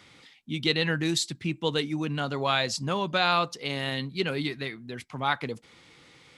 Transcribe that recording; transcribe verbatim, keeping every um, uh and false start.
You get introduced to people that you wouldn't otherwise know about. And, you know, you, they, there's provocative